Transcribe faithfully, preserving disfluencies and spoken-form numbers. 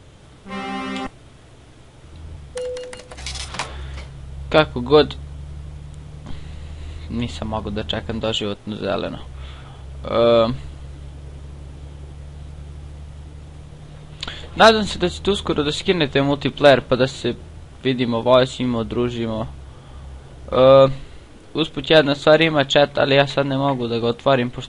Kako god, nisam mogao da čekam doživotno zeleno. E, nadam se da ćete uskoro da skinete multiplayer pa da se vidimo, voćimo, družimo. E, usput jedna stvar, ima chat, ali ja sad ne mogu da ga otvorim pošto